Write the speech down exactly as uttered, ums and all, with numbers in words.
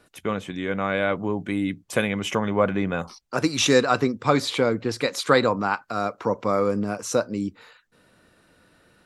to be honest with you, and I uh, will be sending him a strongly worded email. I think you should. I think post-show, just get straight on that, uh, Propo, and uh, certainly